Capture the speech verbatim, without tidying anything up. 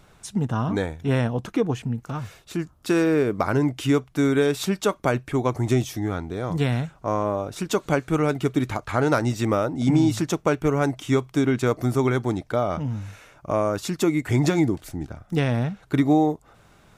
습니다. 네. 예, 어떻게 보십니까? 실제 많은 기업들의 실적 발표가 굉장히 중요한데요. 예. 어, 실적 발표를 한 기업들이 다, 다는 아니지만 이미 음. 실적 발표를 한 기업들을 제가 분석을 해보니까 음. 어, 실적이 굉장히 높습니다. 예. 그리고